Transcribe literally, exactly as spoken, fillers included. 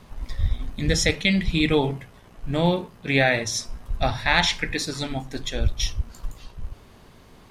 In the second he wrote "No Riais", a harsh criticism of the Church.